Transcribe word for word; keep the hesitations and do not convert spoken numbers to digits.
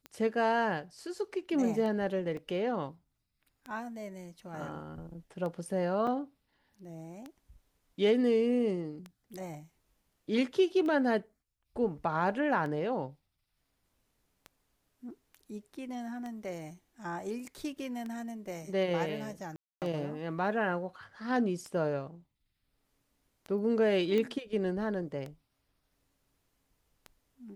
제가 수수께끼 문제 네. 하나를 낼게요. 아, 네네, 좋아요. 아, 들어보세요. 네. 얘는 네. 읽히기만 하고 말을 안 해요. 읽기는 하는데, 아, 읽히기는 하는데, 말을 네, 하지 네, 않는다고요? 그냥 말을 안 하고 가만히 있어요. 누군가의 읽히기는 하는데.